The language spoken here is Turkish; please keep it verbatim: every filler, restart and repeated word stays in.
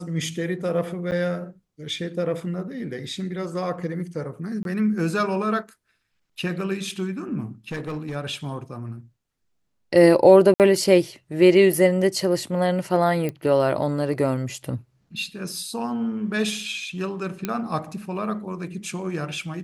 müşteri tarafı veya şey tarafında değil de işin biraz daha akademik tarafına. Benim özel olarak Kaggle'ı hiç duydun mu? Kaggle yarışma ortamını. Ee, orada böyle şey veri üzerinde çalışmalarını falan yüklüyorlar. Onları görmüştüm. İşte son beş yıldır falan aktif olarak oradaki çoğu yarışmayı